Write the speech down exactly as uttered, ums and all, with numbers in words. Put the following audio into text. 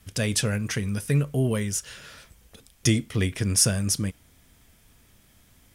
data entry, and the thing that always deeply concerns me